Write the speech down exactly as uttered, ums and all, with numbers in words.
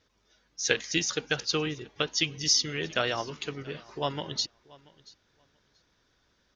Cette liste répertorie les pratiques dissimulées derrière un vocabulaire couramment utilisé.